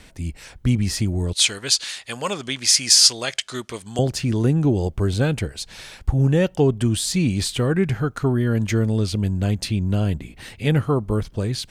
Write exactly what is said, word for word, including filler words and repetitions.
the B B C World Service, and one of the B B C's select group of multilingual presenters. Puneko Dusi started her career in journalism in nineteen ninety in her birthplace,